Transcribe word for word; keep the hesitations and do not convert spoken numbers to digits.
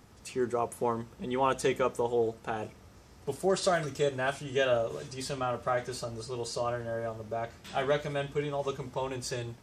teardrop form, and you want to take up the whole pad. Before starting the kit and after you get a decent amount of practice on this little soldering area on the back, I recommend putting all the components in